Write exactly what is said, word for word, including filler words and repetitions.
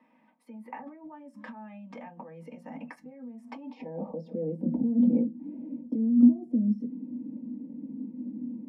Since everyone is kind and Grace is an experienced teacher who's really supportive, during classes,